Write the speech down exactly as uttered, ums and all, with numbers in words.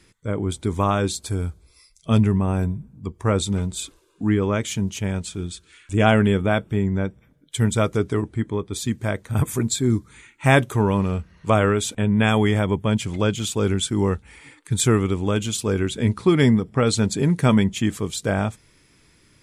that was devised to undermine the president's re-election chances. The irony of that being that it turns out that there were people at the C PAC conference who had coronavirus, and now we have a bunch of legislators who are conservative legislators, including the president's incoming chief of staff,